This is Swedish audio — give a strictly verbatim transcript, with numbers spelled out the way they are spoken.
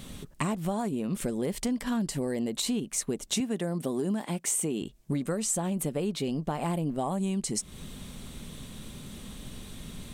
Add volume for lift and contour in the cheeks with Juvederm Voluma X C. Reverse signs of aging by adding volume to...